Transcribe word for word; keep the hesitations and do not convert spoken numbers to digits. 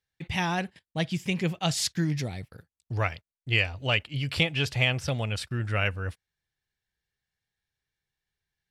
pad like you think of a screwdriver. Right. Yeah. Like you can't just hand someone a screwdriver if